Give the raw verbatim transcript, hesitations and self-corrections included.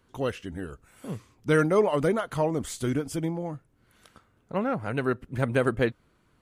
question here. Hmm. They're no, are they not calling them students anymore? I don't know. I've never, I've never paid